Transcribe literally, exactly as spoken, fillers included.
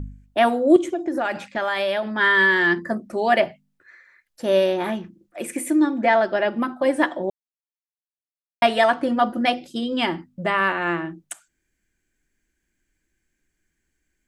É o último episódio, que ela é uma cantora, que é. Ai, esqueci o nome dela agora, alguma coisa. Aí ela tem uma bonequinha da.